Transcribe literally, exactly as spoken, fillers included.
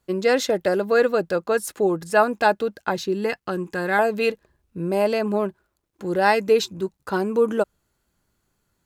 Challenger shuttle वयर वतकच स्फोट जावन तातूंत आशिल्ले अंतराळवीर मेले म्हूण पुराय देश दुख्खान बुडलो.